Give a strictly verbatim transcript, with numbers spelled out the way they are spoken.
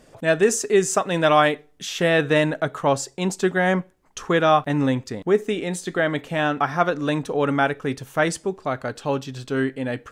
Now, this is something that I share then across Instagram, Twitter, and LinkedIn. With the Instagram account, I have it linked automatically to Facebook, like I told you to do in a